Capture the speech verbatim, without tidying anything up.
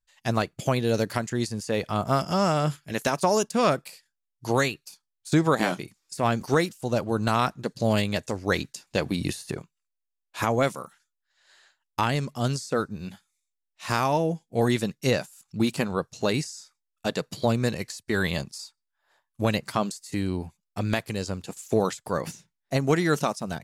and like point at other countries and say, uh, uh, uh. And if that's all it took, great. Super happy. Yeah. So I'm grateful that we're not deploying at the rate that we used to. However, I am uncertain how or even if we can replace a deployment experience when it comes to a mechanism to force growth. And what are your thoughts on that?